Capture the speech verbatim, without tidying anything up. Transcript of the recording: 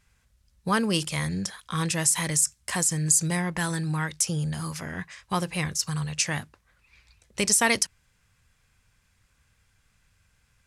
One weekend, Andres had his cousins Maribel and Martine over while the parents went on a trip. They decided to